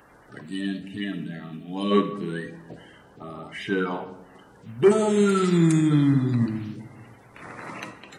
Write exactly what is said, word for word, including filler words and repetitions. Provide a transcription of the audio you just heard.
Again, cam down, load the uh, shell. Boom!